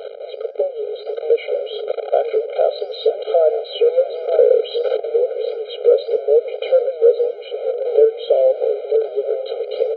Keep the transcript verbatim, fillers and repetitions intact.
Spontaneous commissioners, after passing some time in sermons and prayers, the voters expressed a more determined resolution that their resolve would be delivered to the king.